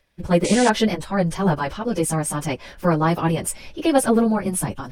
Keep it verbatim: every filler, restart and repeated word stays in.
Played the introduction and Tarantella by Pablo de Sarasate for a live audience. He gave us a little more insight on